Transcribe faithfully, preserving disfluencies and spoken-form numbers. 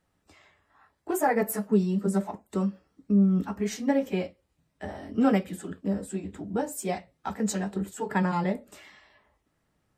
Questa ragazza qui cosa ha fatto? Mm, a prescindere che eh, non è più sul, eh, su YouTube, si è, ha cancellato il suo canale,